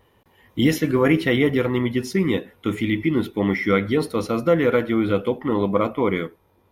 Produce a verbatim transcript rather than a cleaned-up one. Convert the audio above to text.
Если говорить о ядерной медицине, то Филиппины с помощью агентства создали радиоизотопную лабораторию.